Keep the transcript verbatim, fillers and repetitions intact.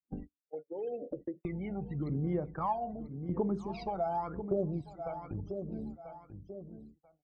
Olhou o pequenino que dormia calmo e começou a chorar, convulsivamente.